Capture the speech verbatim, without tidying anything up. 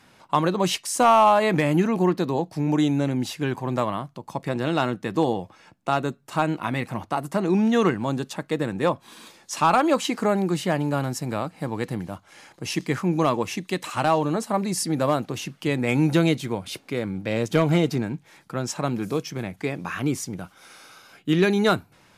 아무래도 뭐 식사의 메뉴를 고를 때도 국물이 있는 음식을 고른다거나 또 커피 한 잔을 나눌 때도 따뜻한 아메리카노, 따뜻한 음료를 먼저 찾게 되는데요. 사람 역시 그런 것이 아닌가 하는 생각 해보게 됩니다. 쉽게 흥분하고 쉽게 달아오르는 사람도 있습니다만 또 쉽게 냉정해지고 쉽게 매정해지는 그런 사람들도 주변에 꽤 많이 있습니다. 일 년, 이 년